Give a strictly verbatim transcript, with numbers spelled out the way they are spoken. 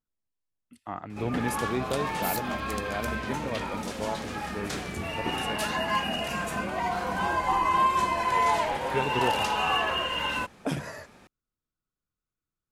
آه، عندهم انستا باي طيب في عالم في عالم الجيم، ولا الموضوع ازاي بيقدروا يساعدوا؟ بياخدوا روحك.